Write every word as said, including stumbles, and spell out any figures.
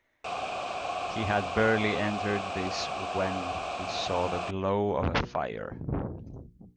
He had barely entered this when he saw the glow of a fire.